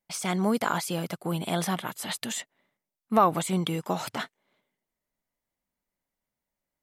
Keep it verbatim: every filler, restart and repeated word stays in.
tehdessään muita asioita kuin Elsan ratsastus. Vauva syntyy kohta.